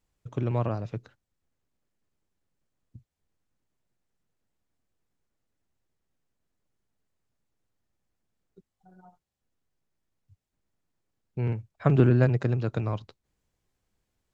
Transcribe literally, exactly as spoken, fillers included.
كل مرة على فكرة. مم. الحمد لله إني كلمتك النهاردة.